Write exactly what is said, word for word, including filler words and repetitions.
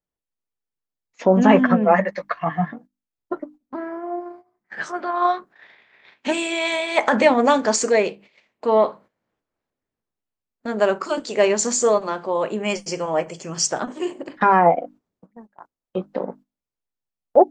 存う在感があん。るとか。ああ、なるほど。へえ、あ、でもなんかすごい、こうなんだろう、空気が良さそうな、こう、イメージが湧いてきました。はい。なんか、えっとお